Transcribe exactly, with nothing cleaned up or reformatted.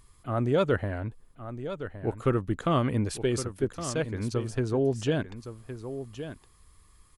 On the other hand, on the other hand, what could have become in the space of fifty seconds of his old gent. Of his old gent.